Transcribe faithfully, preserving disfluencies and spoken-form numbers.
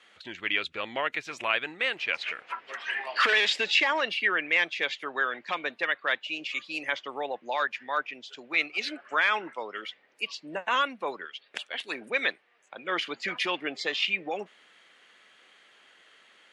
News Radio's Bill Marcus is live in Manchester. Chris, the challenge here in Manchester, where incumbent Democrat Jeanne Shaheen has to roll up large margins to win, isn't brown voters, it's non-voters, especially women. A nurse with two children says she won't